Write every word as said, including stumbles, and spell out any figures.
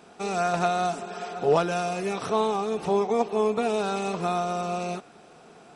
ولا يخاف عقباها